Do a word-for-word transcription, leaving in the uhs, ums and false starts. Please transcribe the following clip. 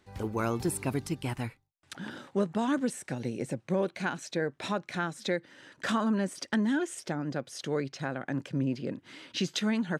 The world discovered together. Well, Barbara Scully is a broadcaster, podcaster, columnist and now a stand-up storyteller and comedian. She's touring her